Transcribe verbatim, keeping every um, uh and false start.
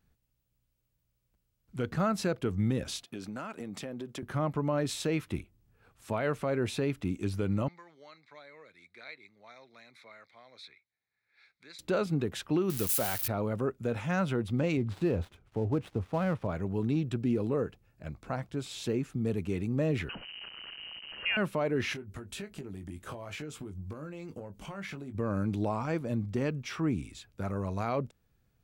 The concept of mist is not intended to compromise safety. Firefighter safety is the number one priority guiding wildland fire policy. This doesn't exclude the fact, however, that hazards may exist for which the firefighter will need to be alert and practice safe mitigating measures. Firefighters should particularly be cautious with burning or partially burned live and dead trees that are allowed